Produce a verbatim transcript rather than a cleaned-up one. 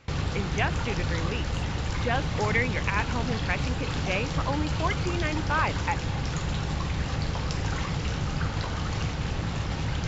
in just two to three weeks. Just order your at-home impression kit today for only fourteen ninety-five at